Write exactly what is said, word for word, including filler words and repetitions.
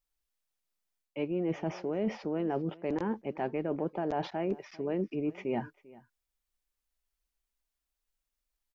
Egin ezazue zuen laburpena eta gero bota lasai zuen iritzia.